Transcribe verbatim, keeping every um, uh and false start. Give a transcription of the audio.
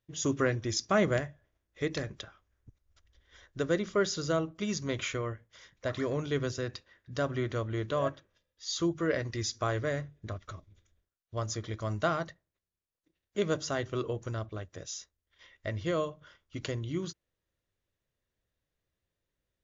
Super N T spyware, hit enter. The very first result, please make sure that you only visit w w w dot super n t spyware dot com. Once you click on that, a website will open up like this. And here you can use